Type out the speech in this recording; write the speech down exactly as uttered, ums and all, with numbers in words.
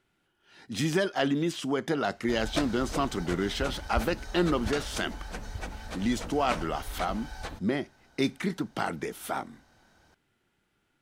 Gisèle Halimi souhaitait la création d'un centre de recherche avec un objet simple, l'histoire de la femme, mais écrite par des femmes.